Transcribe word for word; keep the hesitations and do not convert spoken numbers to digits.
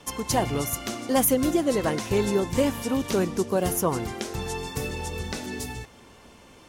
Escucharlos, la semilla del Evangelio dé fruto en tu corazón.